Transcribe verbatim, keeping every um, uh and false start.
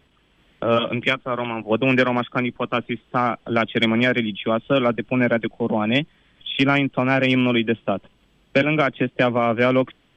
În piața Roman Vodă, unde romașcanii pot asista la ceremonia religioasă, la depunerea de coroane și la intonarea imnului de stat. Pe lângă acestea va avea loc